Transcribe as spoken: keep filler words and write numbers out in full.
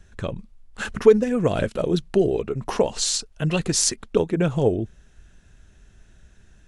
come. But when they arrived I was bored and cross, and like a sick dog in a hole.